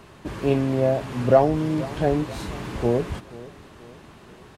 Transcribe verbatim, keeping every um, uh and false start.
in a brown trench coat